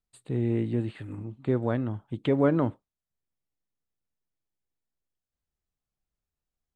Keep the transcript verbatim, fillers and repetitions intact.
Este, yo dije, "Mm, qué bueno, y qué bueno".